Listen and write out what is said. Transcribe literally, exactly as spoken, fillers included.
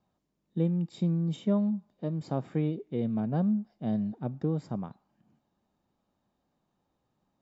Lim Chin Siong M Saffri A Manaf and Abdul Samad